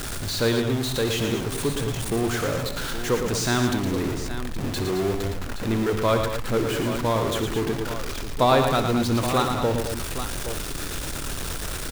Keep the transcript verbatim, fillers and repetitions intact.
A sailor who was stationed at the foot of the foreshrouds dropped the sounding lead into the water, and in reply to postal inquiries reported five fathoms and a flat bottom.